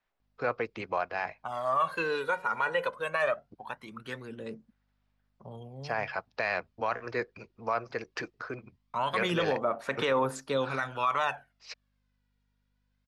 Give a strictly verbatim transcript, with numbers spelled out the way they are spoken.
เพื่อไปตีบอสได้อ๋อคือก็สามารถเล่นกับเพื่อนได้แบบปกติเหมือนเกมอื่นเลยอ๋อใช่ครับแต่บอสมันจะบอสมันจะถึกขึ้นอ๋อก็มีเยอะเลยแหละระบบแบบสเกลสเกลพลังบอสว่า